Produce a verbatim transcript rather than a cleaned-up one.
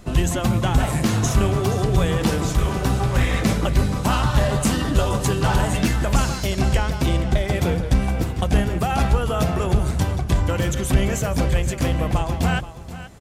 Listen, die, snow weather, snow weather. Du har altid lov til leg. Der var engang en abe, og den var rød og blå. Når den skulle svinge sig fra gren til gren, var bag.